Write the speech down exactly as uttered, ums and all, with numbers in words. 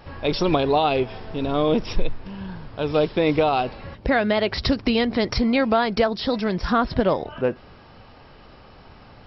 actually my life, you know. It's, I was like, thank God. Paramedics took the infant to nearby Dell Children's Hospital. That